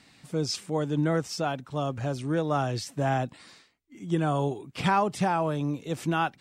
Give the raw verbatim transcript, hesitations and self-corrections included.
office for the Northside Club has realized that, you know, kowtowing, if not